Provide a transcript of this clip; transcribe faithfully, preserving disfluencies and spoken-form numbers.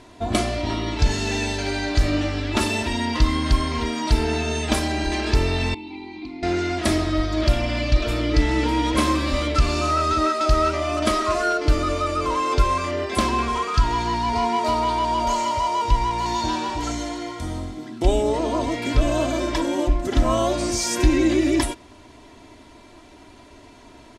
Bog nam oprosti.